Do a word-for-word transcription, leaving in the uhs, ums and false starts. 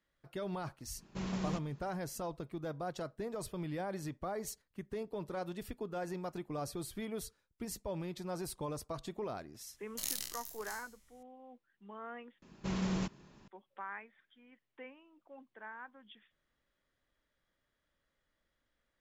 Raquel Marques. A parlamentar ressalta que o debate atende aos familiares e pais que têm encontrado dificuldades em matricular seus filhos, principalmente nas escolas particulares. Temos sido procurados por mães, por pais que têm encontrado dificuldades